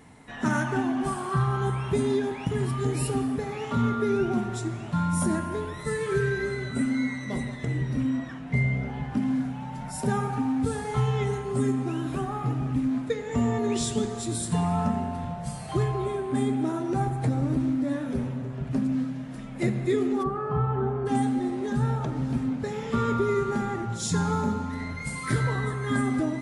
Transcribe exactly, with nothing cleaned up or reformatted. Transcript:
I don't wanna be your prisoner, so baby, won't you set me free? Stop playing with my heart, finish what you start when you make my love come down. If you wanna let me know, baby, let it show. Come on now, don't